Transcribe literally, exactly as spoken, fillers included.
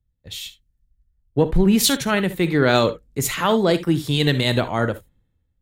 What police are trying to figure out is how likely he and Amanda are to